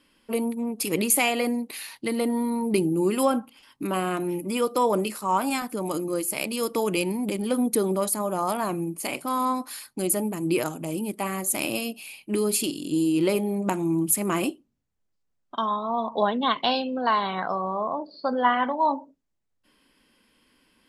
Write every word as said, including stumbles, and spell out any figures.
lên, chị phải đi xe lên lên lên đỉnh núi luôn. Mà đi ô tô còn đi khó nha, thường mọi người sẽ đi ô tô đến đến lưng chừng thôi, sau đó là sẽ có người dân bản địa ở đấy, người ta sẽ đưa chị lên bằng xe máy. Ờ, ủa nhà em là ở Sơn La đúng không?